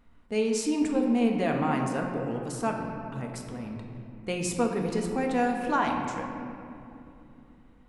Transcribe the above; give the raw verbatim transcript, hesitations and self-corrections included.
They seem to have made their minds up all of a sudden, I explained. They spoke of it as quite a flying trip.